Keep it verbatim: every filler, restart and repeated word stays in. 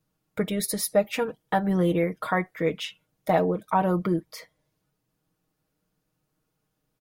produced a Spectrum emulator cartridge that would auto-boot.